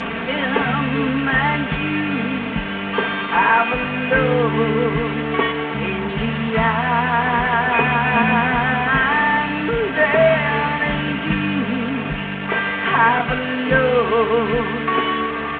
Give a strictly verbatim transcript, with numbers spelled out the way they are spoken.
Him and you have a love in the eye, and then you have a love